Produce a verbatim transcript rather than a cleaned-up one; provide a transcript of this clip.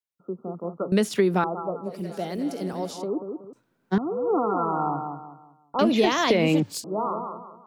samples, but mystery vibes that you can bend in all shapes. Oh, oh yeah. You should, yeah.